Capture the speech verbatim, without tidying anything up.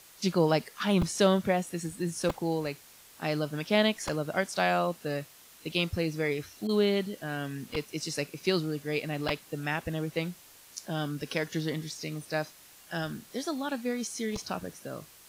to go like, I am so impressed. This is this is so cool. Like, I love the mechanics. I love the art style. The the gameplay is very fluid. Um, it, it's just like it feels really great, and I like the map and everything. Um, the characters are interesting and stuff. Um, there's a lot of very serious topics though.